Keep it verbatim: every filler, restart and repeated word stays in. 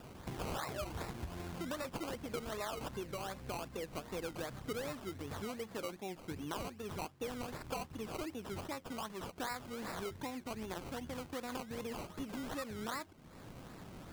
Se o boletim epidemiológico desta terça-feira, dia treze de julho, foram confirmados apenas quatrocentos e sete novos casos de contaminação pelo coronavírus e dezenove